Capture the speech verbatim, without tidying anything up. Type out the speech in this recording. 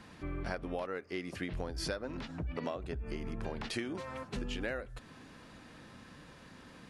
I have the water at eighty-three point seven, the mug at eighty point two, the generic